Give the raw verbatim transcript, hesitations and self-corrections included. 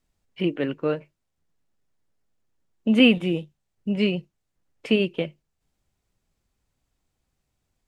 जी बिल्कुल। जी जी। जी। ठीक है।